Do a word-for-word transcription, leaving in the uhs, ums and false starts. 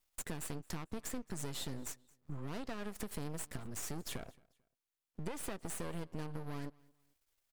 discussing topics and positions right out of the famous Kama Sutra. This episode hit number one